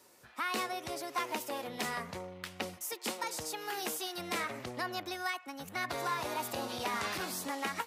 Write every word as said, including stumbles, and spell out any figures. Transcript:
А я выгляжу так растерянно, суть чуть больше, чем у Есенина. Но мне плевать на них, на быдло и растения. Грустно на